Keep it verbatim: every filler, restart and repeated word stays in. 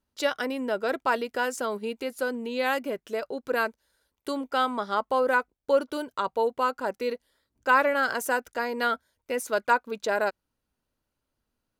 राज्य आनी नगरपालिका संहितेचो नियाळ घेतले उपरांत, तुमकां महापौराक परतून आपोवपा खातीर कारणां आसात काय ना तें स्वताक विचारात.